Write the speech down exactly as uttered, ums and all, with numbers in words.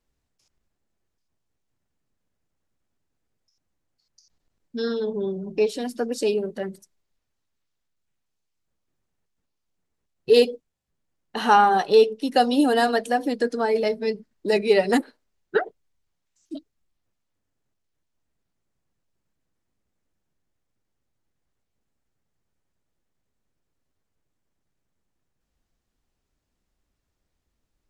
हम्म हम्म patience तो भी चाहिए होता है। एक, हाँ एक की कमी होना मतलब फिर तो तुम्हारी लाइफ में लगी रहना।